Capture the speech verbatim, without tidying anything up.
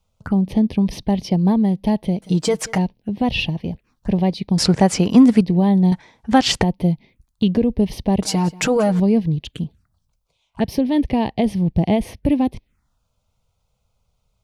Centrum Wsparcia Mamy, Taty i Dziecka w Warszawie. Prowadzi konsultacje indywidualne, warsztaty i grupy wsparcia Czułe Wojowniczki. Absolwentka S W P S prywatnie.